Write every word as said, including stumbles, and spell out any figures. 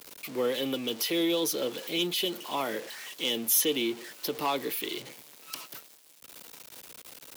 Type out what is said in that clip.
were in the materials of ancient art and city topography.